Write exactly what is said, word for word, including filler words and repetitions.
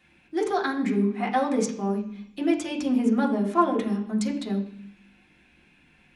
Little Andrew, her eldest boy, imitating his mother, followed her on tiptoe.